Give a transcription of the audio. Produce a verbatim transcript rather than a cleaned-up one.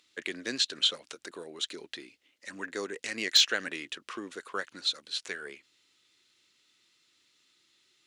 had convinced himself that the girl was guilty and would go to any extremity to prove the correctness of his theory.